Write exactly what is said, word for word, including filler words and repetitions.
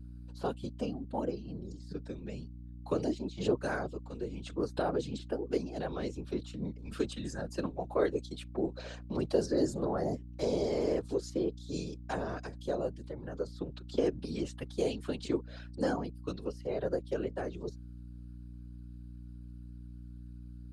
Só que tem um porém nisso também. Quando a gente jogava, quando a gente gostava, a gente também era mais infantilizado. Você não concorda que, tipo, muitas vezes não é, é você que, a, aquela determinado assunto que é besta, que é infantil. Não, é que quando você era daquela idade, você